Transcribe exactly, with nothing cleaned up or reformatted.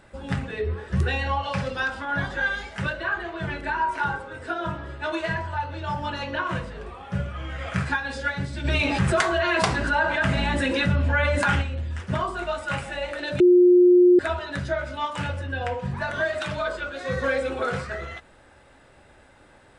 Laying all over my furniture. But now that we're in God's house, we come and we act like we don't want to acknowledge Him. Kind of strange to me. So I'm going to ask you to clap your hands and give Him praise. I mean, most of us are saved, and if you come into church long enough to know that praise and worship is what praise and worship.